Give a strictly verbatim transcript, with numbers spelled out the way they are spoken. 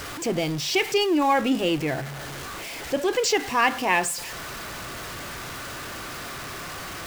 to then shifting your behavior. The Flip and Shift podcast